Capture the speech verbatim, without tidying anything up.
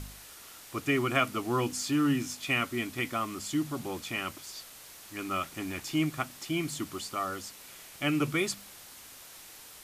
But they would have the World Series champion take on the Super Bowl champs in the in the team team superstars, and the base